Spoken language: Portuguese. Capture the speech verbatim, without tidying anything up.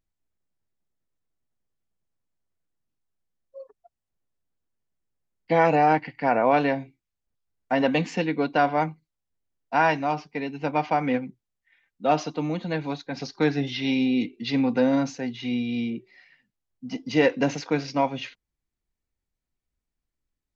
Caraca, cara, olha, ainda bem que você ligou, tava. Ai, nossa, eu queria desabafar mesmo. Nossa, eu tô muito nervoso com essas coisas de, de mudança, de, de- de- dessas coisas novas.